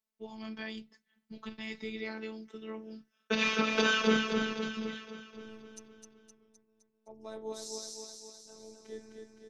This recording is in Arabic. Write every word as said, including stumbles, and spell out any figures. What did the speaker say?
ومن بعيد ممكن هي تجري عليهم تضربهم. والله بص ممكن